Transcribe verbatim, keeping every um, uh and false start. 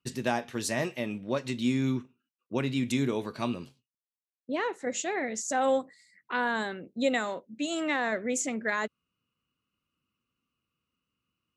did that present, and what did you what did you do to overcome them? Yeah, for sure. So, um, you know, being a recent grad